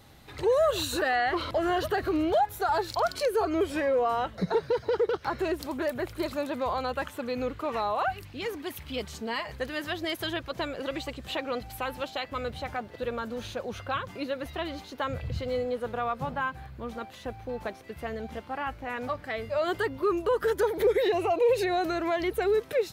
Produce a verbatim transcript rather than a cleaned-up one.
Boże! Ona aż tak mocno, aż oczy zanurzyła. A to jest w ogóle bezpieczne, żeby ona tak sobie nurkowała? Jest bezpieczne, natomiast ważne jest to, żeby potem zrobić taki przegląd psa, zwłaszcza jak mamy psiaka, który ma dłuższe uszka i żeby sprawdzić, czy tam się nie, nie zabrała woda, można przepłukać specjalnym preparatem. Okej. Okay. Ona tak głęboko tą buzię zanurzyła, normalnie cały pyszczek